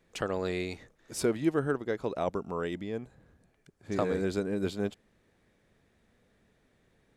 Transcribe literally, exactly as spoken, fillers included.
internally. So have you ever heard of a guy called Albert Mehrabian? Tell me. There's an, there's an